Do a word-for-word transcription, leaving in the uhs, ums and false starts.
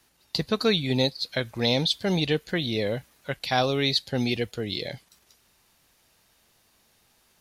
Typical units are grams per meter per year or calories per meter per year.